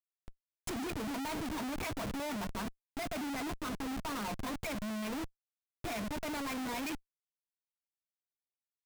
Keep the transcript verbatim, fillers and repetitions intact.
สิ่งที่ถึงทำได้คือทำให้แค่ขอโทษนะคะไม่ไปดูแลลูกความเขาหรือเปล่าเขาเจ็บไหมแขนเขาเป็นอะไรไหม